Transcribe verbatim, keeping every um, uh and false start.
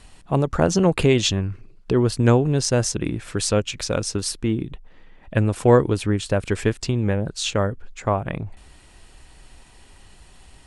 On the present occasion, there was no necessity for such excessive speed, and the fort was reached after fifteen minutes sharp trotting.